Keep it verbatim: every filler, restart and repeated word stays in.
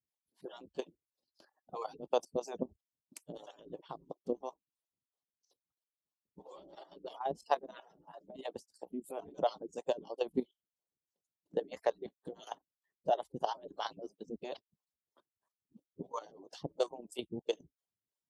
فهمتِ؟ أو حركات قذرة آآ لمحمد طه. ولو عايز حاجة علمية بس خفيفة اقرا عن الذكاء العاطفي، ده بيخلّيك تعرف تتعامل مع الناس بذكاء و وتحببهم فيك وكده.